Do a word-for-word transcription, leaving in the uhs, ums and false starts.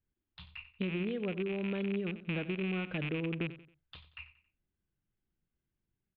Ebinyeebwa biwooma nnyo nga birimu akadoodo.